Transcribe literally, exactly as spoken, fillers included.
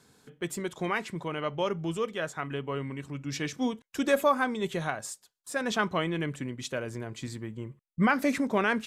به تیمت کمک میکنه و بار بزرگی از حمله بایر مونیخ رو دوشش بود، تو دفاع همینه که هست. سنش هم پایینه، نمیتونیم بیشتر از اینم چیزی بگیم. من فکر میکنم